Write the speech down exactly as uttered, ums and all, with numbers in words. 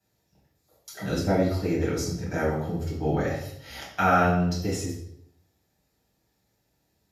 And it was very clear that it was something they were uncomfortable with. And this is